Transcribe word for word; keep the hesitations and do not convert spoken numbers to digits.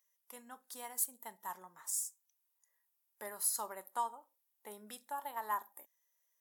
que no quieres intentarlo más. Pero sobre todo, te invito a regalarte